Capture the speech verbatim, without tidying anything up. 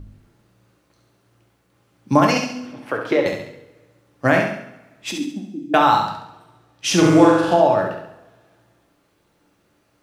Money? Forget it, right? Should have job. Should have worked hard.